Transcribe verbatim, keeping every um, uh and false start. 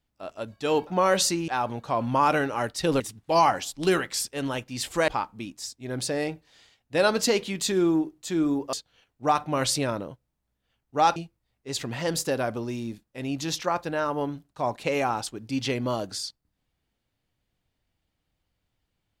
a, a dope Marcy album called Modern Artillery. It's bars, lyrics, and like these fresh pop beats. You know what I'm saying? Then I'm gonna take you to to uh, Rock Marciano. Rocky is from Hempstead, I believe, and he just dropped an album called Chaos with D J Muggs.